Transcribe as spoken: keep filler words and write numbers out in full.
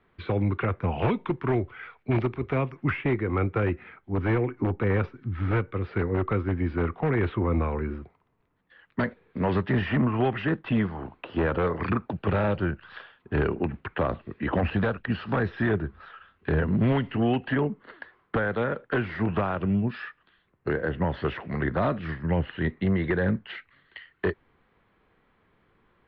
Social-Democrata recuperou um deputado, o Chega mantém o dele, o P S desapareceu. Eu quero dizer, qual é a sua análise? Bem, nós atingimos o objetivo, que era recuperar eh, o deputado. E considero que isso vai ser eh, muito útil para ajudarmos eh, as nossas comunidades, os nossos imigrantes,